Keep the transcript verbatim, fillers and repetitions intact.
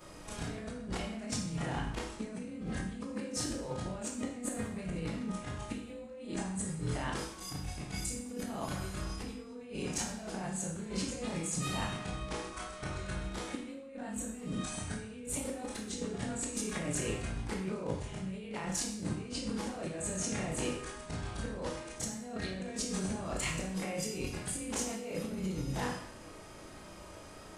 알겠습니다. 미국의 주로 워싱턴에서 구매된 비오에이 방송입니다. 지금부터 비오에이 전화 방송을 시작하겠습니다. 비오에이 방송은 매일 새벽 두 시부터 세 시까지 그리고 매일 아침 네 시부터 여섯 시까지 또 저녁 여덟 시부터 자정까지 세 차례 보내드립니다.